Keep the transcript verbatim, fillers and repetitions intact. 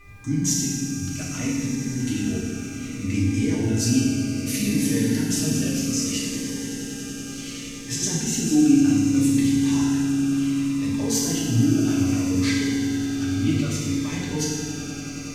günstigen und geeigneten Umgebung, in denen er oder sie in vielen Fällen ganz von selbst das Licht findet. Es ist ein bisschen so wie in einem öffentlichen Park. Wenn ausreichend Mülleimer herumstehen, animiert das die weitaus